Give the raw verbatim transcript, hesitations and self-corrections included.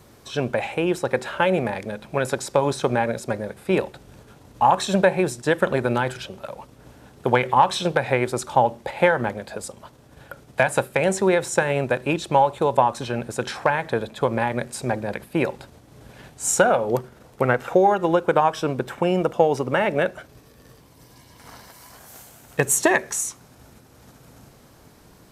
Oxygen behaves like a tiny magnet when it's exposed to a magnet's magnetic field. Oxygen behaves differently than nitrogen, though. The way oxygen behaves is called paramagnetism. That's a fancy way of saying that each molecule of oxygen is attracted to a magnet's magnetic field. So, when I pour the liquid oxygen between the poles of the magnet, it sticks.